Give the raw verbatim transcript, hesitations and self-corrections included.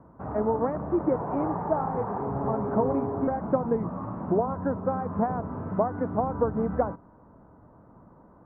And Werenski gets inside on Cody Streck on the blocker side pass. Marcus Hogberg, you've got